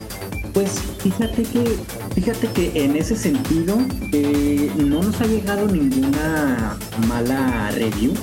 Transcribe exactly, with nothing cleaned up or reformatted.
Pues fíjate que, fíjate que en ese sentido eh, no nos ha llegado ninguna mala review.